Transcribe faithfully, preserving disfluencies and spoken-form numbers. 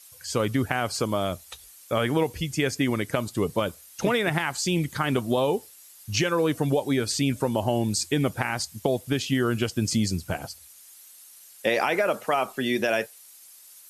So I do have some uh, like little P T S D when it comes to it. But twenty and a half seemed kind of low, generally from what we have seen from Mahomes in the past, both this year and just in seasons past. Hey, I got a prop for you that I